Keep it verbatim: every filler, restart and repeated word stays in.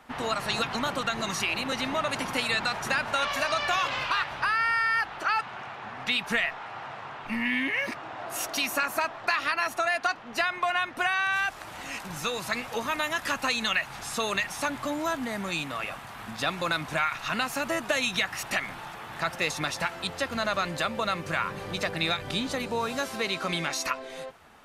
争いは馬とダンゴムシ、リムジンも伸びてきている。どっちだどっちだゴッド。はっはーっとリプレイ。ん突き刺さった鼻ストレート。ジャンボナンプラー。ゾウさんお鼻が硬いのね。そうね、サンコンは眠いのよ。ジャンボナンプラー鼻差で大逆転。確定しました。いっ着ななばんジャンボナンプラー、に着には銀シャリボーイが滑り込みました。